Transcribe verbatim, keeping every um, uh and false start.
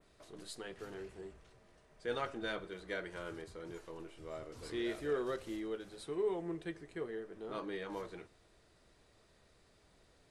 with the sniper and everything. See, I knocked him down, but there's a guy behind me, so I knew if I wanted to survive, I'd See, if you were a rookie, you would have just, oh, I'm going to take the kill here, but no. Not me. I'm always in a